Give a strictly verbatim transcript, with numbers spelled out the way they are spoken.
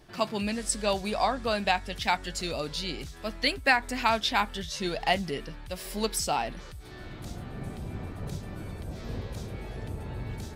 A couple minutes ago, we are going back to Chapter two O G. But think back to how Chapter two ended. The flip side.